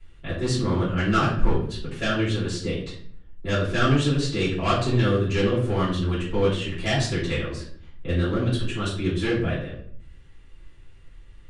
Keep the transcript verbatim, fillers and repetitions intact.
at this moment are not poets, but founders of a state. Now the founders of a state ought to know the general forms in which poets should cast their tales, and the limits which must be observed by them.